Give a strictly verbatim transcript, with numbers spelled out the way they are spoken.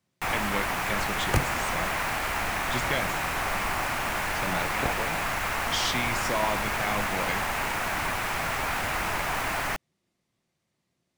And what, guess what she has to say? Just guess. So not a cowboy? She saw the cowboy.